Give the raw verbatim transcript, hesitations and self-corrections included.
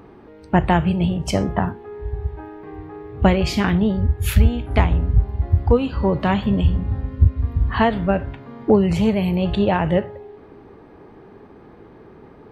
पता भी नहीं चलता। परेशानी फ्री टाइम कोई होता ही नहीं, हर वक्त उलझे रहने की आदत